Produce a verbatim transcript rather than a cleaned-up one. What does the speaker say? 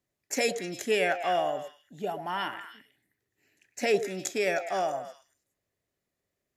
taking care of your mind, taking care of